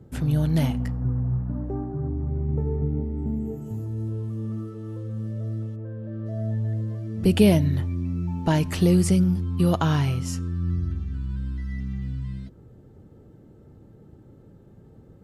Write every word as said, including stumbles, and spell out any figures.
from your neck. Begin by closing your eyes.